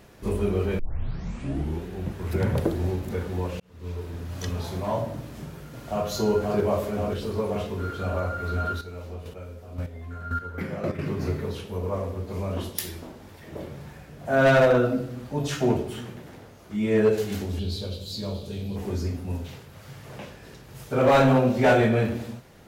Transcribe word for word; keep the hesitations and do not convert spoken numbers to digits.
Estou Filipe Barreto. O projeto do tecnológico do, do Nacional. A pessoa que esteve à frente destas obras todas, que já vai apresentar o senhor Alberto, também muito obrigado, e todos aqueles que colaboraram para tornar isto possível. Uh, o desporto e a inteligência artificial têm uma coisa em comum. Trabalham diariamente